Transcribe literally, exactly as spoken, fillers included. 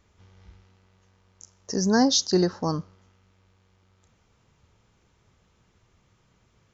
ты знаешь телефон